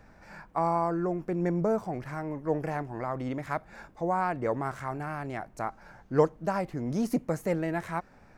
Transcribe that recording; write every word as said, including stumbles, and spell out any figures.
ลงเป็นเมมเบอร์ของทางโรงแรมของเราดีไหมครับเพราะว่าเดี๋ยวมาคราวหน้าเนี่ยจะลดได้ถึง ยี่สิบเปอร์เซ็นต์ เลยนะครับ